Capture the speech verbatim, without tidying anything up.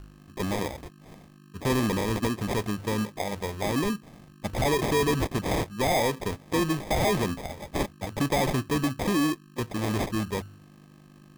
demand. Returning the management consists then of alignment, a pilot shortage could rise to thirty thousand pilots by two thousand thirty-two if the industry gets